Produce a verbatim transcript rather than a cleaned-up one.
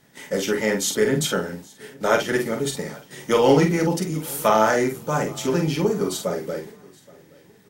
As your hands spin and turn, nod your head if you understand. You'll only be able to eat five bites. You'll enjoy those five bites.